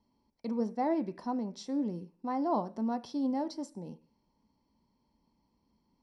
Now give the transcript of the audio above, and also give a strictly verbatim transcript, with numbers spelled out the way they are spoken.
It was very becoming truly. My lord, the Marquis noticed me.